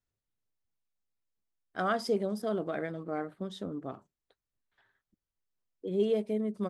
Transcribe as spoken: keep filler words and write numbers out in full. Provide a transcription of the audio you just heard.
معرفش هي جاموسة ولا بقرة، انا مبعرفهمش من بعض. هي كانت